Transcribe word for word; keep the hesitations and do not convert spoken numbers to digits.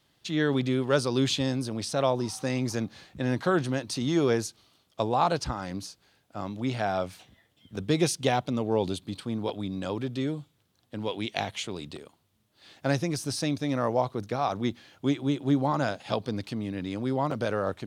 Each year we do resolutions and we set all these things. And, and an encouragement to you is a lot of times um, we have the biggest gap in the world is between what we know to do and what we actually do. And I think it's the same thing in our walk with God. We we we, we want to help in the community and we want to better our community.